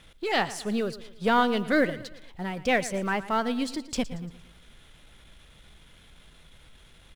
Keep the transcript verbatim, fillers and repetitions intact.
Yes, when he was young and verdant, and I dare say my father used to tip him.